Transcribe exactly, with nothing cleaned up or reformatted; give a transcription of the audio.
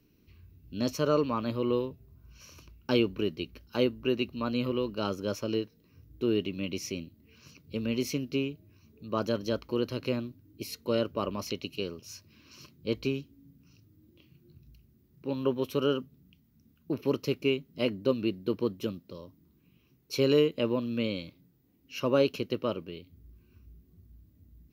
Natural মানে হলো আয়ুর্বেদিক। আয়ুর্বেদিক মানে হলো গাছগাছালির তৈরি মেডিসিন। এই মেডিসিনটি বাজারজাত করে থাকেন স্কয়ার ফার্মাসিউটিক্যালস। এটি পনেরো বছরের উপর থেকে একদম বৃদ্ধ পর্যন্ত ছেলে এবং মেয়ে সবাই খেতে পারবে।